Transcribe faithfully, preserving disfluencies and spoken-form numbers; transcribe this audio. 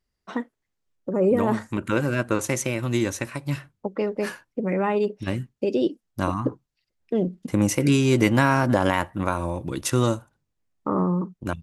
Tớ thấy Đúng rồi, uh, mà tớ thật ra tớ xe xe không đi được xe khách nhá. ok ok thì máy bay đi. Đấy, Thế thì đó. ừ, Thì mình sẽ đi đến à, Đà Lạt vào buổi trưa. ờ, đó.